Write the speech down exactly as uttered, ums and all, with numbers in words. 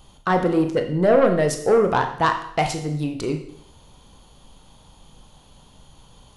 I believe that no one knows all about that better than you do.